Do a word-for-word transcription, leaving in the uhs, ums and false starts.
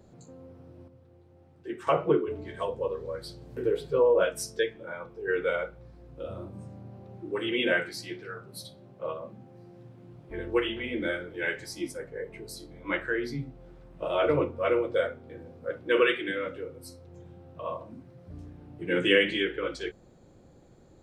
they probably wouldn't get help otherwise. There's still that stigma out there that, uh, what do you mean I have to see a therapist? Um, you know, what do you mean that you know, I have to see a psychiatrist? You know, am I crazy? Uh, I don't want. I don't want that. You know, I, nobody can know I'm doing this. Um, you know, the idea of going to